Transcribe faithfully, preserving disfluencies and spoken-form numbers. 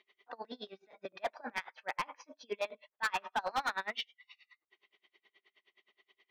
believes that the diplomats were executed by Falange